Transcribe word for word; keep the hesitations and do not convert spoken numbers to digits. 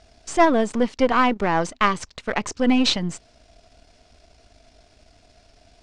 Sella's lifted eyebrows asked for explanations.